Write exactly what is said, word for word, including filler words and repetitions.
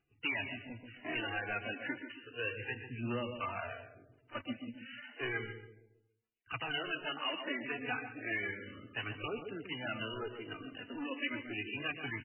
Det er ligesom, eller har i hvert fald købt øh, videre fra, fra Disney. Øh, og der lavede man så en aftale dengang, øh, da man solgte det her med, at altså udover det, man skulle et engangsbeløb